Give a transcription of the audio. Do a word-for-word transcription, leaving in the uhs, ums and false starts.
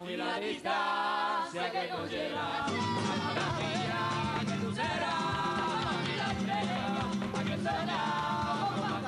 Y la distancia que nos lleva a la villa que tú serás, y la estrella que sonará.